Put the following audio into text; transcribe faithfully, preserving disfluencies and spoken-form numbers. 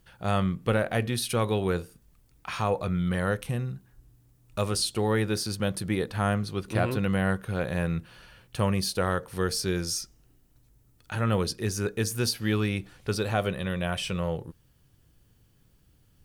Um, but I, I do struggle with how American of a story this is meant to be at times with Captain mm-hmm. America and Tony Stark versus, I don't know, is is is this really, does it have an international